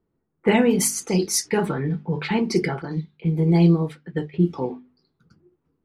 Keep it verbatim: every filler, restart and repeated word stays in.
Various states govern or claim to govern in the name of "the people".